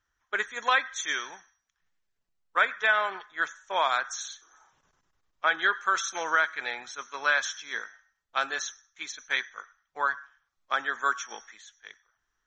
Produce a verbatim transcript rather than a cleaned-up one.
But if you'd like to, write down your thoughts on your personal reckonings of the last year on this piece of paper or on your virtual piece of paper.